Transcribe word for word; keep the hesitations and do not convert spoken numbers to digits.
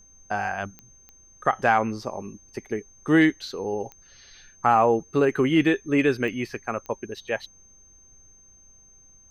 um, crackdowns on particular groups, or how political leaders make use of kind of populist gestures.